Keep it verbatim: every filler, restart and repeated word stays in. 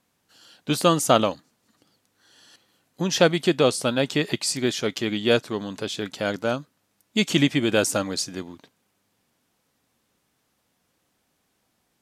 دوستان سلام. اون شبی که داستانک اکسیر شاکریت رو منتشر کردم یه کلیپی به دستم رسیده بود.